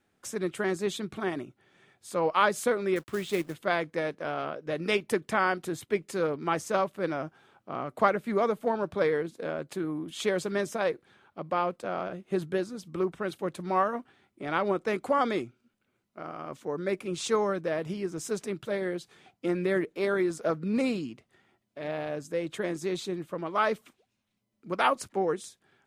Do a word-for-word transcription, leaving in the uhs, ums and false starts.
accident transition planning. So I certainly appreciate the fact that uh, that Nate took time to speak to myself and uh, uh, quite a few other former players uh, to share some insight about uh, his business, Blueprints for Tomorrow. And I want to thank Kwame uh, for making sure that he is assisting players in their areas of need as they transition from a life without sports